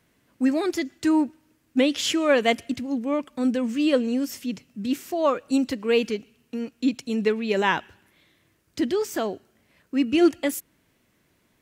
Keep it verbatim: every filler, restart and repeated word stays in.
We wanted to make sure that it will work on the real newsfeed before integrating it in the real app. To do so, we built a